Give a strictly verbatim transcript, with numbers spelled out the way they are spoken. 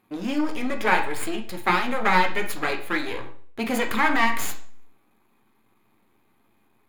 you in the driver's seat to find a ride that's right for you. Because at CarMax,